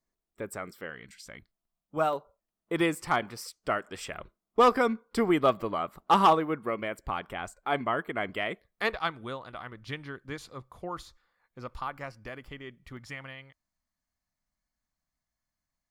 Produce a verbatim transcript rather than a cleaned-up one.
That sounds very interesting. Well, it is time to start the show. Welcome to We Love the Love, a Hollywood romance podcast. I'm Mark, and I'm gay. And I'm Will, and I'm a ginger. This, of course, is a podcast dedicated to examining